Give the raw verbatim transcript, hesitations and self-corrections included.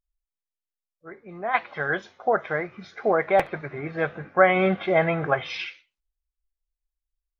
Reenactors portray historic activities of the French and English.